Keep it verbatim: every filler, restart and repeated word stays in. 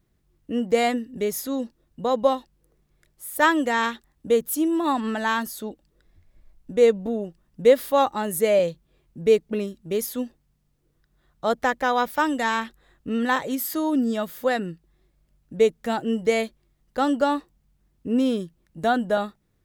Ndem besu bobo, sanga betimọ nmlansu, bebu befo onze bekpli besu. Ọtakawafanga mla isu nyiọfuẹm bekan nde kọngọn ni dọndọn.